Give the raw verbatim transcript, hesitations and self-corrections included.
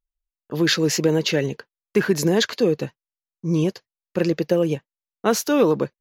Вышел из себя начальник. «Ты хоть знаешь, кто это?» «Нет», — пролепетала я. «А стоило бы»,